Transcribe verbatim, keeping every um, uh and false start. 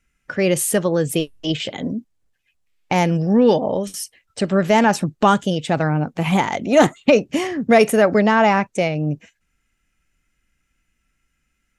create a civilization and rules to prevent us from bonking each other on the head, you know, like, right? So that we're not acting